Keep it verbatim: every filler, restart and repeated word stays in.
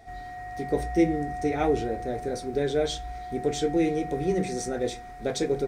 Tylko w tym, w tej aurze, tak jak teraz uderzasz, nie potrzebuję, nie powinienem się zastanawiać, dlaczego to